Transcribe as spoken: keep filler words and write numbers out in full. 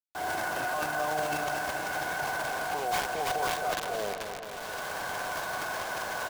An unknown little four-four step pole.